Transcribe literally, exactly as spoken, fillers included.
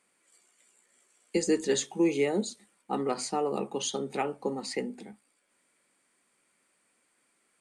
És de tres crugies amb la sala del cos central com a centre.